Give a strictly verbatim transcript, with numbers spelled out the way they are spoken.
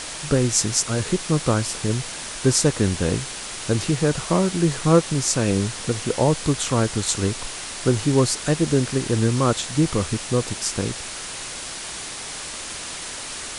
basis I hypnotized him the second day, and he had hardly heard me saying that he ought to try to sleep, when he was evidently in a much deeper hypnotic state.